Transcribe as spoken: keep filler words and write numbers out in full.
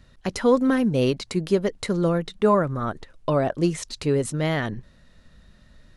I told my maid to give it to Lord Dorimont, or at least to his man.